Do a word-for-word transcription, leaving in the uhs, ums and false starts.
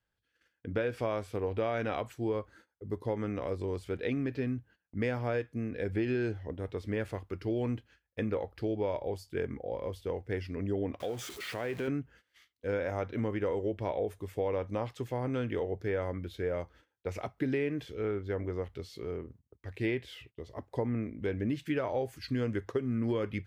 In Belfast hat auch da eine Abfuhr bekommen. Also es wird eng mit den Mehrheiten. Er will, und hat das mehrfach betont, Ende Oktober aus, dem, aus der Europäischen Union ausscheiden. Er hat immer wieder Europa aufgefordert, nachzuverhandeln. Die Europäer haben bisher das abgelehnt. Sie haben gesagt, das Paket, das Abkommen werden wir nicht wieder aufschnüren. Wir können nur die